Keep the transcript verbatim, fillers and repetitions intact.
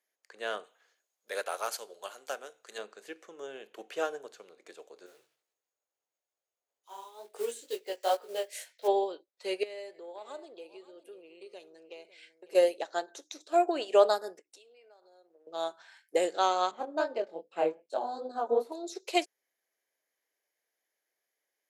그냥 내가 나가서 뭔가를 한다면 그냥 그 슬픔을 도피하는 것처럼 느껴졌거든. 아, 그럴 수도 있겠다. 근데 더 되게 너가 하는 얘기도 좀 일리가 있는 게 이렇게 약간 툭툭 털고 일어나는 느낌이면은 뭔가 내가 한 단계 더 발전하고 성숙해